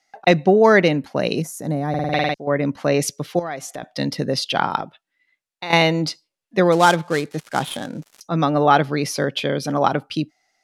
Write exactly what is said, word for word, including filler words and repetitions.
a board in place, an A I board in place before I stepped into this job. And there were a lot of great discussions among a lot of researchers and a lot of people